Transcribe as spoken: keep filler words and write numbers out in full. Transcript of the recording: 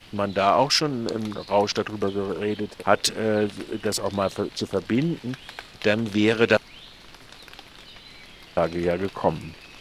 man da auch schon im Rausch darüber geredet hat, äh, das auch mal ver- zu verbinden, dann wäre das Frage ja gekommen.